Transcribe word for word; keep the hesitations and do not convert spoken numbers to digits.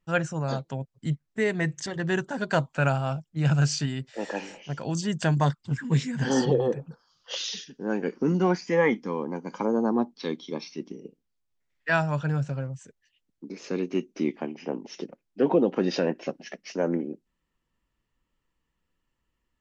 上がりそうだなと行って、めっちゃレベル高かったら嫌だし、なんかね、なんかおじいちゃんばっかでも嫌だし、みたいな。なんか運動してないと、なんか体なまっちゃう気がしてて、いやー、わかりますわかります。で、それでっていう感じなんですけど。どこのポジションやってたんですか、ちなみに。